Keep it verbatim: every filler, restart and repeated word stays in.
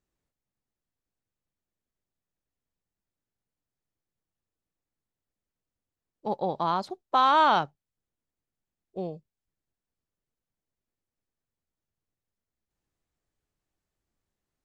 어, 어, 아, 솥밥. 어,